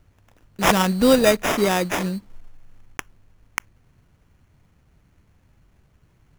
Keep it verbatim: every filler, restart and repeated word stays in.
Zã do le tsia dzi.